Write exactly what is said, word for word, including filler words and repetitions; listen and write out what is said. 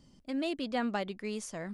It may be done by degrees, sir.